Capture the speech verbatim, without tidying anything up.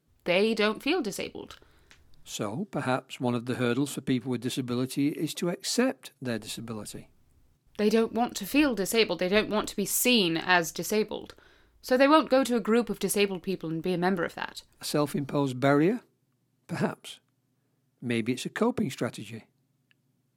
They don't feel disabled. So perhaps one of the hurdles for people with disability is to accept their disability. They don't want to feel disabled. They don't want to be seen as disabled. So they won't go to a group of disabled people and be a member of that. A self-imposed barrier? Perhaps. Maybe it's a coping strategy.